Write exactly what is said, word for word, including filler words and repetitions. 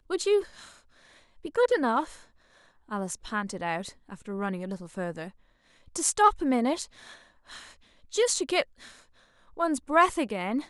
Would you be good enough," Alice panted out, after running a little further, "to stop a minute, just to get one's breath again?